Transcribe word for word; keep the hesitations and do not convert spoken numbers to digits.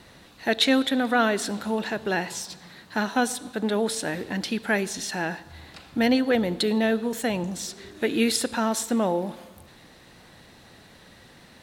Her children arise and call her blessed, her husband also, and he praises her. Many women do noble things, but you surpass them all.